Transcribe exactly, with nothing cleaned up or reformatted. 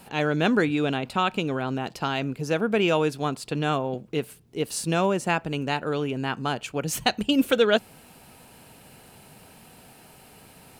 I remember you and I talking around that time because everybody always wants to know if if snow is happening that early and that much, what does that mean for the rest?